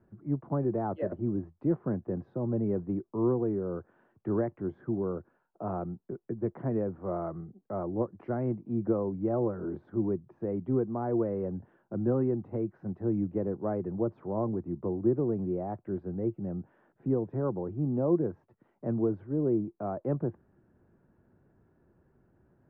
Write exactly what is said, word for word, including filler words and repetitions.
You pointed out yeah. that he was different than so many of the earlier directors who were um, the kind of um, uh, giant ego yellers who would say, do it my way, and a million takes until you get it right, and what's wrong with you, belittling the actors and making them feel terrible. He noticed and was really uh, empathetic